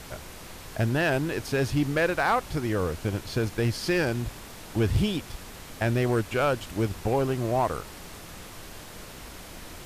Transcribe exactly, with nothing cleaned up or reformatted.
And then it says he meted out to the earth, and it says they sinned with heat, and they were judged with boiling water.